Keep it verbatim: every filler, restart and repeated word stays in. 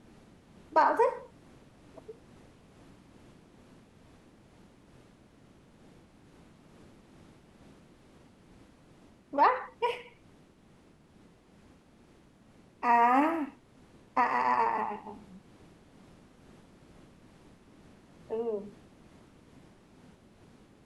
Bạo thế. Vãi. À. À, à, à, à, à. Ừ.